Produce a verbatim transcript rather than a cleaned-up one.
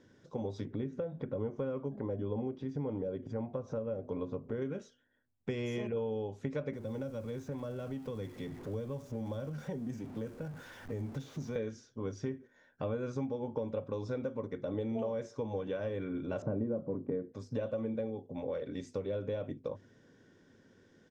como ciclista, que también fue algo que me ayudó muchísimo en mi adicción pasada con los opioides. Sí, Pero fíjate que también agarré ese mal hábito de que puedo fumar en bicicleta. Entonces, pues sí, a veces es un poco contraproducente porque también no sí. es como ya el, la salida, porque pues ya también tengo como el historial de hábito.